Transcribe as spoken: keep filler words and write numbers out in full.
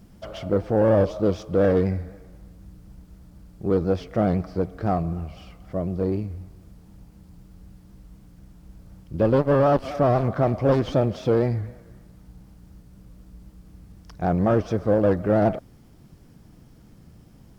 before us this day with the strength that comes from Thee. Deliver us from complacency, and mercifully grant